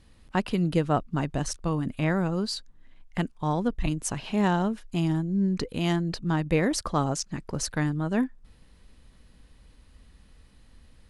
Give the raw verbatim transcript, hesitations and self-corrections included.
I can give up my best bow and arrows and all the paints I have and and my bear's claws necklace, grandmother.